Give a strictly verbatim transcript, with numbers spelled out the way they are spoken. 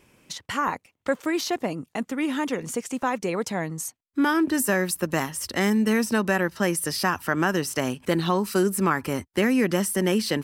Pack for free shipping and three sixty-five day returns. Mom deserves the best, and there's no better place to shop for Mother's Day than Whole Foods Market. They're your destination